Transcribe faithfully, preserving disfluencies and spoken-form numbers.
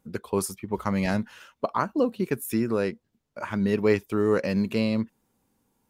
the closest people coming in. But I low-key could see like midway through Endgame,